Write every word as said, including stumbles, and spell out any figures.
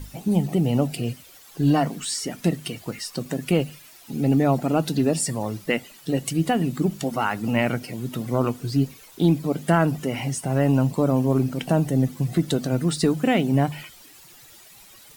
è niente meno che la Russia. Perché questo? Perché, me ne abbiamo parlato diverse volte, le attività del gruppo Wagner, che ha avuto un ruolo così importante e sta avendo ancora un ruolo importante nel conflitto tra Russia e Ucraina,